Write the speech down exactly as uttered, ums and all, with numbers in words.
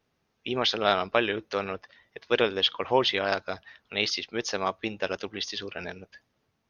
Viimasel ajal on palju juttu olnud, et võrreldes kolhoosi ajaga on Eestis metsamaa pindala tublisti suurenenud.